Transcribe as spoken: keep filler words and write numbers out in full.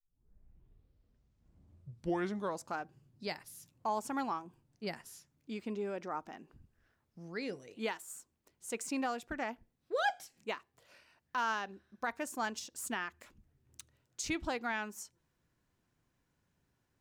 Boys and Girls Club. Yes. All summer long. Yes. You can do a drop-in. Really? Yes. sixteen dollars per day. What? Yeah. Um, breakfast, lunch, snack. Two playgrounds.